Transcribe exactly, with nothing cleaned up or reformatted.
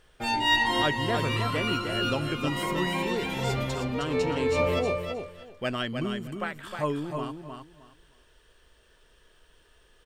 I'd never lived anywhere longer than three years until nineteen eighty-four, when I moved back home up